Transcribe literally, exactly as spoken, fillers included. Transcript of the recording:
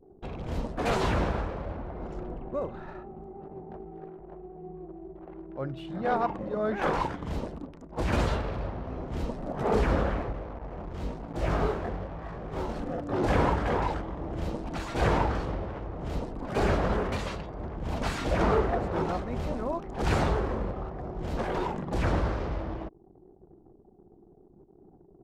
Wow. Und hier habt ihr euch noch nicht genug.